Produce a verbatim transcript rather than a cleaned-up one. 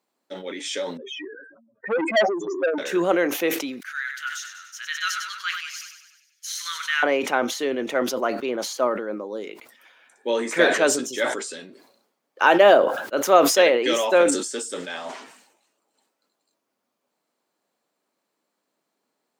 than what he's shown this year. Kirk Cousins has thrown two hundred fifty career touchdowns, and it doesn't look like he's slowing down anytime soon in terms of like being a starter in the league. Well, he's Kirk got Cousins Jefferson. I know. That's what I'm saying. Good he's offensive thrown... system now.